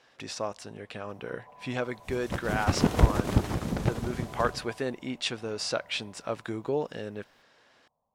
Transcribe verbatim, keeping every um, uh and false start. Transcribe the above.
slots in your calendar. If you have a good grasp on the moving parts within each of those sections of Google, and if